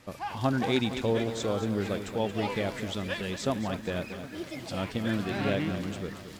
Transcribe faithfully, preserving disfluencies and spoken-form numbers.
one hundred eighty total, so I think there was like twelve recaptures on the day, something like that. I uh, can't remember the exact numbers, but